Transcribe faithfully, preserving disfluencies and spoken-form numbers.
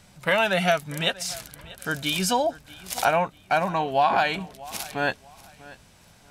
Apparently they have mitts for diesel. I don't I don't know why, but